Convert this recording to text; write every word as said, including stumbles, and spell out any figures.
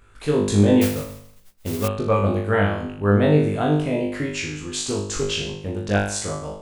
killed too many of them. He looked about on the ground, where many of the uncanny creatures were still twitching in the death struggle.